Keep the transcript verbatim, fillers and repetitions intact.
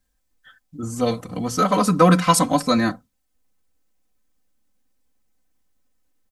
بالظبط، بس هو خلاص الدوري اتحسم اصلا يعني.